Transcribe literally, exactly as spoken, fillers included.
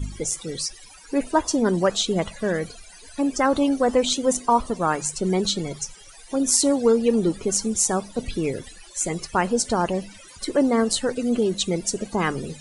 sisters, reflecting on what she had heard, and doubting whether she was authorized to mention it, when Sir William Lucas himself appeared, sent by his daughter to announce her engagement to the family.